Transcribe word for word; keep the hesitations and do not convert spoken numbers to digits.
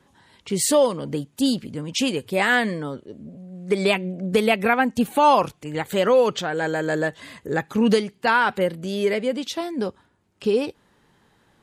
Ci sono dei tipi di omicidio che hanno delle, delle aggravanti forti, la ferocia, la, la, la, la, la crudeltà, per dire, via dicendo, che